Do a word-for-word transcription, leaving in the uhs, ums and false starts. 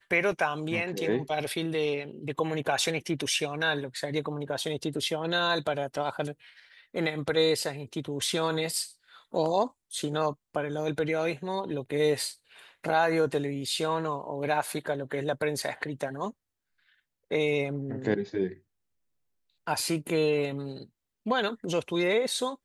pero también tiene un Ok. perfil de, de comunicación institucional, lo que sería comunicación institucional para trabajar en empresas, instituciones, o si no, para el lado del periodismo, lo que es radio, televisión o, o gráfica, lo que es la prensa escrita, ¿no? Ok, Em, sí. Así que, em, bueno, yo estudié eso.